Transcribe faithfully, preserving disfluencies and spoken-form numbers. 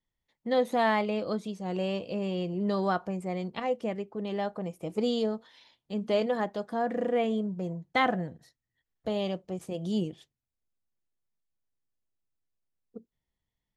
no sale o si sale, eh, no va a pensar en, ay, qué rico un helado con este frío. Entonces nos ha tocado reinventarnos, pero pues seguir.